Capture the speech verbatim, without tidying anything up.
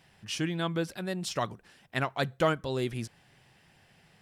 shooting numbers and then struggled. And I, I don't believe he's